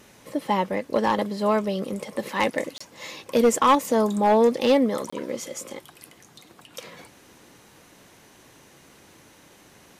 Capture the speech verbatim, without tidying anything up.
the fabric without absorbing into the fibers. It is also mold and mildew resistant.